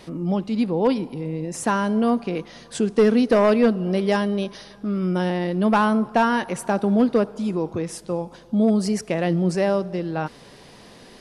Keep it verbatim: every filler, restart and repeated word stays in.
Molti di voi eh, sanno che sul territorio negli anni mh, eh, novanta è stato molto attivo questo MUSIS, che era il Museo della